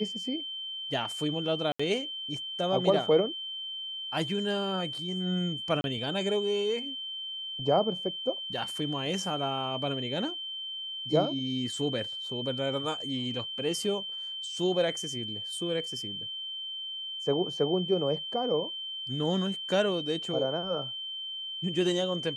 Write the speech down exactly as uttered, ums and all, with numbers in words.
Sí, sí, sí. Ya, fuimos la otra vez y estaba, ¿A cuál mira, fueron? hay una aquí en Panamericana, creo que es. Ya, perfecto. Ya fuimos a esa, a la Panamericana. Ya. Y súper, súper, la verdad. Y los precios, súper accesibles, súper accesibles. Según, según yo, no es caro No, no es caro. De hecho, para nada. yo tenía contemplado